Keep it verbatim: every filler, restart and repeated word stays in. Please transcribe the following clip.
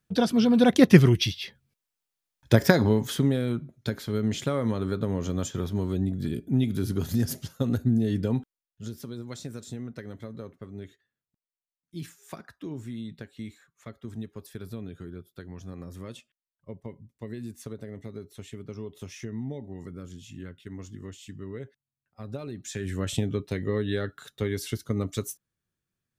Teraz możemy do rakiety wrócić. Tak, tak, bo w sumie tak sobie myślałem, ale wiadomo, że nasze rozmowy nigdy, nigdy zgodnie z planem nie idą, że sobie właśnie zaczniemy tak naprawdę od pewnych i faktów, i takich faktów niepotwierdzonych, o ile to tak można nazwać, Opo- powiedzieć sobie tak naprawdę, co się wydarzyło, co się mogło wydarzyć i jakie możliwości były, a dalej przejść właśnie do tego, jak to jest wszystko na przedstawienie